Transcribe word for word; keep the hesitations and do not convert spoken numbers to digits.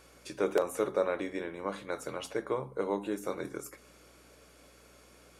Unibertsitatean zertan ari diren imajinatzen hasteko, egokia izan daitezke.